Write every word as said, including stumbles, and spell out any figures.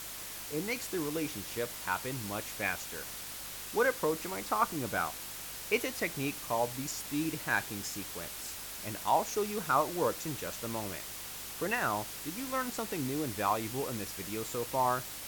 It makes the relationship happen much faster. What approach am I talking about? It's a technique called the speed hacking sequence, and I'll show you how it works in just a moment. For now, did you learn something new and valuable in this video so far?